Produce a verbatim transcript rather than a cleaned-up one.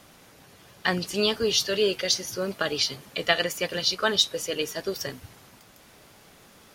Antzinako historia ikasi zuen Parisen, eta Grezia klasikoan espezializatu zen.